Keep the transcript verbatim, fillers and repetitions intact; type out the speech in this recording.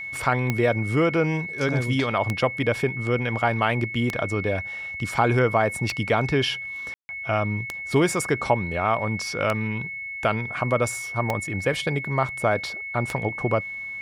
gefangen werden würden irgendwie und auch einen Job wiederfinden würden im Rhein-Main-Gebiet. Also der, die Fallhöhe war jetzt nicht gigantisch. Ähm, so ist es gekommen, ja. Und ähm, dann haben wir das, haben wir uns eben selbstständig gemacht seit Anfang Oktober